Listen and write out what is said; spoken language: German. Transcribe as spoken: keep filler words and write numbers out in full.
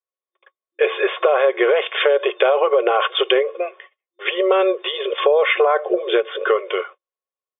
Es ist daher gerechtfertigt, darüber nachzudenken, wie man diesen Vorschlag umsetzen könnte.